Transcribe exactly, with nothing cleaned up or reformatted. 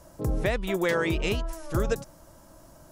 February eighth through the